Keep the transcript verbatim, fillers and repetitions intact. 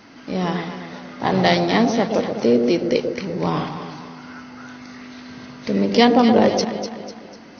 Ya, tandanya seperti titik dua. Demikian pembelajaran.